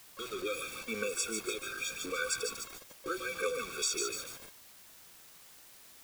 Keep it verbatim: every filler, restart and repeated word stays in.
On the way, he met three beggars who asked him, "Where are you going, Vasily?"